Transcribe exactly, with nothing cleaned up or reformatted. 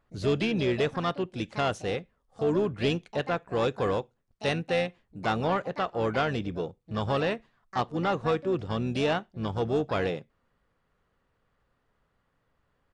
যদি নিৰ্দেশনাটোত লিখা আছে সৰু ড্ৰিংক এটা ক্ৰয় কৰক তেন্তে ডাঙৰ এটা অৰ্ডাৰ নিদিব নহলে আপোনাক হয়তো ধন দিয়া নহবও পাৰে